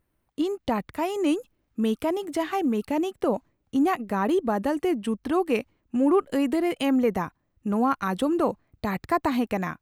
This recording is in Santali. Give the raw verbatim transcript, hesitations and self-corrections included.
ᱤᱧ ᱴᱟᱴᱠᱟᱭᱤᱱᱟᱹᱧ ᱢᱮᱠᱟᱱᱤᱠ ᱡᱟᱦᱟᱸᱭ ᱢᱮᱠᱟᱱᱤᱠ ᱫᱚ ᱤᱧᱟᱹᱜ ᱜᱟᱹᱰᱤ ᱵᱟᱫᱟᱞᱛᱮ ᱡᱩᱛᱨᱟᱹᱣ ᱜᱮ ᱢᱩᱲᱩᱫ ᱟᱹᱭᱫᱟᱹᱨᱮ ᱮᱢ ᱞᱮᱫᱟ ᱾ ᱱᱚᱶᱟ ᱟᱸᱡᱚᱢ ᱫᱚ ᱴᱟᱴᱠᱟ ᱛᱟᱦᱮᱸ ᱠᱟᱱᱟ ᱾